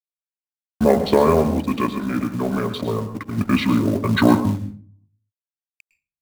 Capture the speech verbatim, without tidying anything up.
Mount Zion was a designated no man's land between Israel and Jordan.